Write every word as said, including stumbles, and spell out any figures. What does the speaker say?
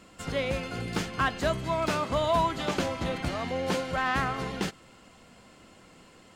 Stay. I just wanna hold you, won't you come on around?